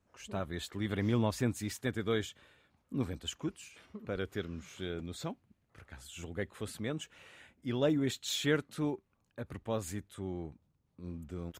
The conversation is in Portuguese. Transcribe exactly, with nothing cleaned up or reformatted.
Custava este livro em mil novecentos e setenta e dois noventa escudos, para termos uh, noção. Por acaso julguei que fosse menos. E leio este excerto a propósito de um